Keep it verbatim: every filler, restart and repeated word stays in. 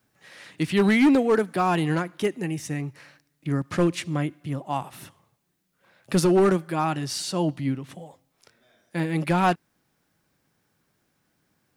If you're reading the Word of God and you're not getting anything, your approach might be off. Because the Word of God is so beautiful. And God